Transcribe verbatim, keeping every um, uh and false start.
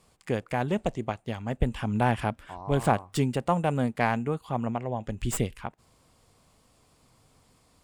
เกิดการเลือกปฏิบัติอย่างไม่เป็นธรรมได้ครับบริษัทจึงจะต้องดำเนินการด้วยความระมัดระวังเป็นพิเศษครับ